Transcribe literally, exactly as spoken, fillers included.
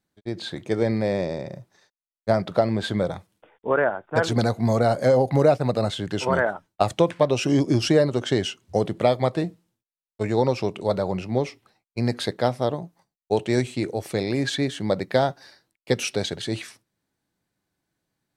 συζήτηση και δεν είναι για να το κάνουμε σήμερα. Ωραία. Έτσι, σήμερα έχουμε ωραία, έχουμε ωραία θέματα να συζητήσουμε. Ωραία. Αυτό πάντως η ουσία είναι το εξής. Ότι πράγματι το γεγονός ότι ο ανταγωνισμός είναι ξεκάθαρο ότι έχει ωφελήσει σημαντικά και τους τέσσερις. Έχει